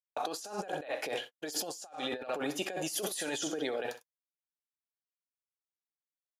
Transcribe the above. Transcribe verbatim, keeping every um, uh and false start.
Sander Decker, responsabili della politica di istruzione superiore.